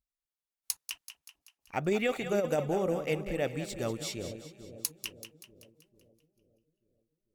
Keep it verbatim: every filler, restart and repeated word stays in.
Abiriyo kigoyo gaboro en piero abich gauchiel.